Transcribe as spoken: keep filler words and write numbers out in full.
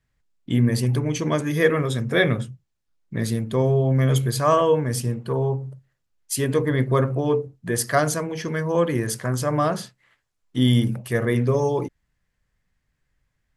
y me siento mucho más ligero en los entrenos. Me siento menos pesado, me siento, siento que mi cuerpo descansa mucho mejor y descansa más y que rindo